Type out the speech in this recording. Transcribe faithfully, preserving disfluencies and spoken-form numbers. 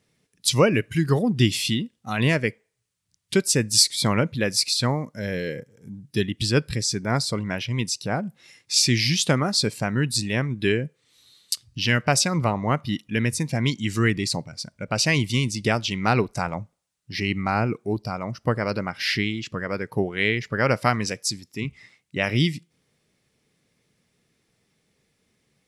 tu vois, le plus gros défi en lien avec toute cette discussion-là, puis la discussion euh, de l'épisode précédent sur l'imagerie médicale, c'est justement ce fameux dilemme de « j'ai un patient devant moi, puis le médecin de famille, il veut aider son patient. Le patient, il vient, il dit « Regarde, j'ai mal au talon. J'ai mal au talon. Je ne suis pas capable de marcher, je ne suis pas capable de courir, je ne suis pas capable de faire mes activités. » Il arrive,